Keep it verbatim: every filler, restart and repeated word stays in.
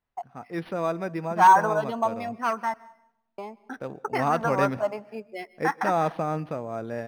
हाँ, इस सवाल में दिमाग झाड़ू इस्तेमाल जो मत मम्मी करो। उठा उठा के तब वहां ऐसे तो थोड़े बहुत में सारी चीजें। इतना आसान सवाल है।